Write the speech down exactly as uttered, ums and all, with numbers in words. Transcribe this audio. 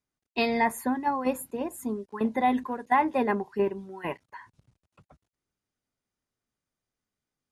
En la zona oeste se encuentra el Cordal de la Mujer Muerta.